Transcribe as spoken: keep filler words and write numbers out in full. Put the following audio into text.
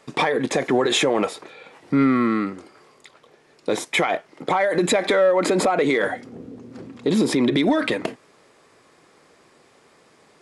Pirate detector, what it's showing us. Hmm. Let's try it. Pirate detector, what's inside of here? It doesn't seem to be working.